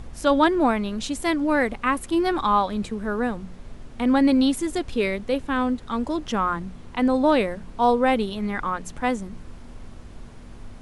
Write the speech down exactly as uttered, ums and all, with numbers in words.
So one morning she sent word asking them all into her room, and when the nieces appeared they found Uncle John and the lawyer already in their aunt's presence.